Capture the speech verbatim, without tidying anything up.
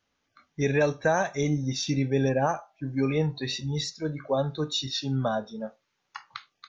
In realtà egli si rivelerà più violento e sinistro di quanto ci si immagina.